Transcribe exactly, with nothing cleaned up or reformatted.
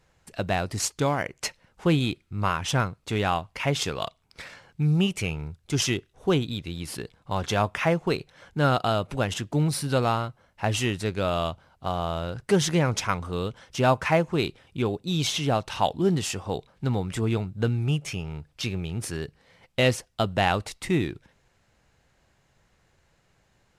about to start， 会议马上就要开始了。Meeting 就是会议的意思哦，只要开会，那呃，不管是公司的啦，还是这个呃各式各样场合，只要开会有议事要讨论的时候，那么我们就会用 the meeting 这个名词 is about to。